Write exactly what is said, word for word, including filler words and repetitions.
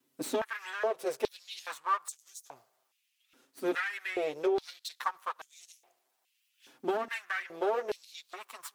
The sovereign Lord has given me his words of wisdom, so that I may know how to comfort the weary. Morning by morning he wakens